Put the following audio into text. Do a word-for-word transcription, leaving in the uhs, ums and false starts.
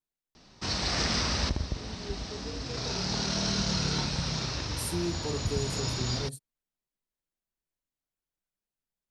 Sí, porque Sofía